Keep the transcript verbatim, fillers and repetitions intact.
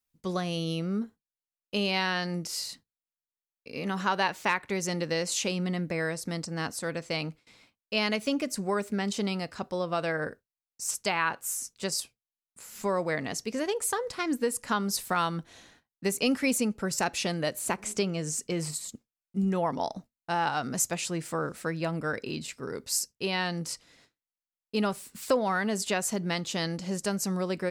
blame and, you know, how that factors into this, shame and embarrassment and that sort of thing. And I think it's worth mentioning a couple of other stats just for awareness, because I think sometimes this comes from this increasing perception that sexting is is normal, um, especially for, for younger age groups. And, you know, Thorne, as Jess had mentioned, has done some really